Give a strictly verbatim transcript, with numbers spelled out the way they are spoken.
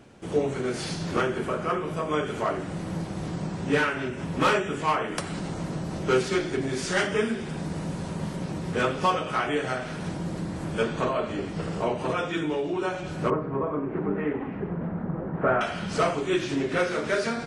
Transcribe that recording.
confidence ninety-five كم بختار ninety-five يعني ninety-five percent من السامبل ينطبق عليها القراءة دي او القراءة دي الموجودة لو انت فضلنا بنشوف الايه فساخد اتش من كذا لكذا